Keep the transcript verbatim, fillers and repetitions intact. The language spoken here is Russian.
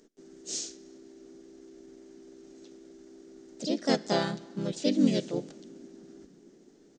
Три кота. Мультфильм ютуб.